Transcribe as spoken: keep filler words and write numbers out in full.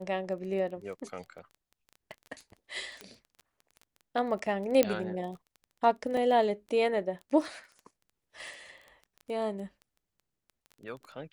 Kanka biliyorum. Yok kanka. Ama kanka ne bileyim Yani ya. Hakkını helal et diyene de. Bu yani. yok kanka.